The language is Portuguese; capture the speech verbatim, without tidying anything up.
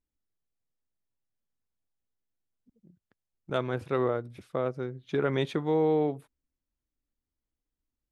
Dá mais trabalho, de fato. Geralmente eu vou.